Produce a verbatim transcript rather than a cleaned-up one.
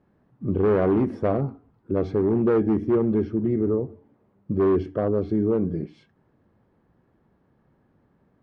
realiza la segunda edición de su libro de Espadas y Duendes.